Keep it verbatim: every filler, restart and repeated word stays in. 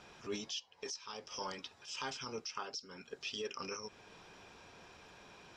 reached its high point, five hundred tribesmen appeared on the horizon.